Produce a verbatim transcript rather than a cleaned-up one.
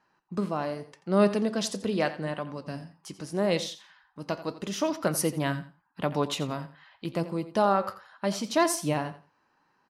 Бывает. Но это, мне кажется, приятная работа. Типа, знаешь, вот так вот пришел в конце дня рабочего и такой, так, а сейчас я